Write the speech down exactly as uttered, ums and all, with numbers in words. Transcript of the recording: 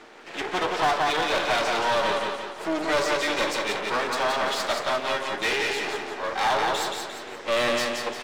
You put a pot here that has a lot of food residue that's been burnt on or stuck on there for days or hours, and